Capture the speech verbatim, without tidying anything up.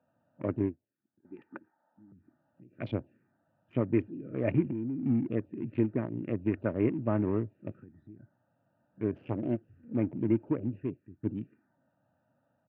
Og det, hvis man, altså, så hvis, jeg er helt enig i, at i tilgangen, at hvis der reelt var noget at kritisere, øh, som ikke, man, man ikke kunne anfægte, fordi